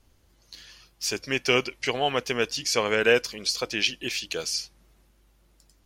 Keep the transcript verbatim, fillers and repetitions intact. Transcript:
Cette méthode, purement mathématique se révèle être une stratégie efficace.